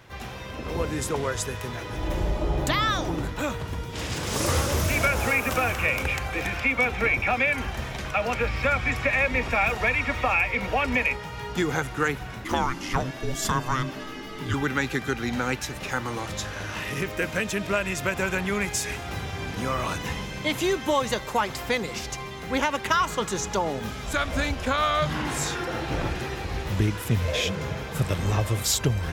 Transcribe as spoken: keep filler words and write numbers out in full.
What is the worst that can happen? Down! Seabird three to Birdcage. This is Seabird three. Come in. I want a surface-to-air missile ready to fire in one minute. You have great courage, Jean-Paul Severin. You would make a goodly knight of Camelot. If the pension plan is better than units, you're on. If you boys are quite finished, we have a castle to storm. Something comes! Big Finish, for the love of story.